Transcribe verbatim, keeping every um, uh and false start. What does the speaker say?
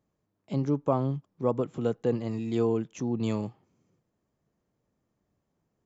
Andrew Phang Robert Fullerton and Leo Choo Neo